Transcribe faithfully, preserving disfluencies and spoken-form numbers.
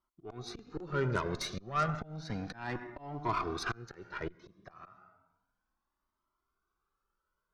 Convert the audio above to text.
黃師傅去牛池灣豐盛街幫個後生仔睇跌打。